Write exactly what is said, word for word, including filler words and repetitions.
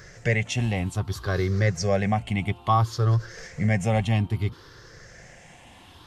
per eccellenza pescare in mezzo alle macchine che passano, in mezzo alla gente che